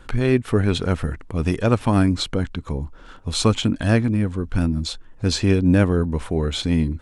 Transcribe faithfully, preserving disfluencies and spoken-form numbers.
paid for his effort by the edifying spectacle of such an agony of repentance as he had never before seen.